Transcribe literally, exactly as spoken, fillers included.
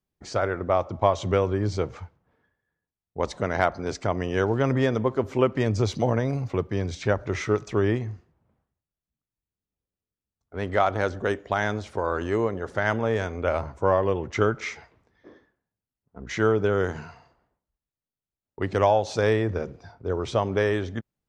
Excited about the possibilities of what's going to happen this coming year. We're going to be in the book of Philippians this morning, Philippians chapter three. I think God has great plans for you and your family and uh, for our little church. I'm sure there, we could all say that there were some days